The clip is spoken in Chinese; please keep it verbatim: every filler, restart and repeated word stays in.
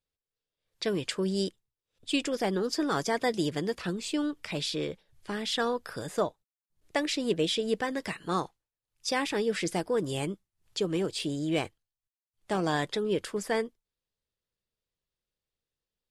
正月初一，居住在农村老家的李文的堂兄开始发烧咳嗽，当时以为是一般的感冒，加上又是在过年，就没有去医院。到了正月初三，